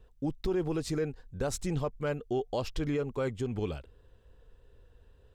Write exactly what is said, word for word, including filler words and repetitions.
উত্তরে বলেছিলেন Dustin Hoffman ও Australian কয়েকজন বোলার